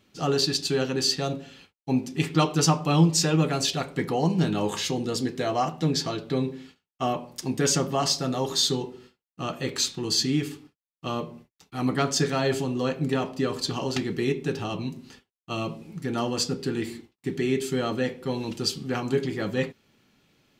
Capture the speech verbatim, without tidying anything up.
Alles ist zur Ehre des Herrn. Und ich glaube, das hat bei uns selber ganz stark begonnen, auch schon das mit der Erwartungshaltung. Äh, und deshalb war es dann auch so äh, explosiv. Äh, wir haben eine ganze Reihe von Leuten gehabt, die auch zu Hause gebetet haben. Äh, genau was natürlich Gebet für Erweckung und das, wir haben wirklich erweckt.